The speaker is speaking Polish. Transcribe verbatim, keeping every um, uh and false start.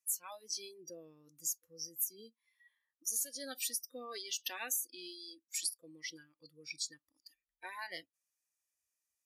cały dzień do dyspozycji. W zasadzie na wszystko jest czas i wszystko można odłożyć na potem. Ale